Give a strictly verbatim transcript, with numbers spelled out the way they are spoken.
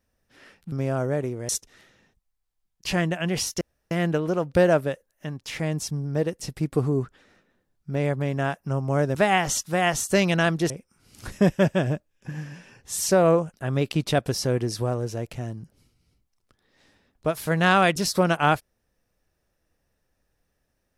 me already, right? Trying to understand a little bit of it and transmit it to people who may or may not know more of the vast, vast thing. And I'm just, so I make each episode as well as I can. But for now, I just want to offer